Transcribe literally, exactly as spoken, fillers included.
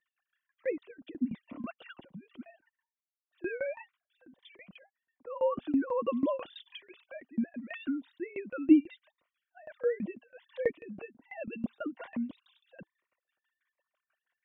Pray, sir, give me some account of this man. Sir, said the stranger, those who know the most respecting that man save the least. I have heard it asserted that heaven sometimes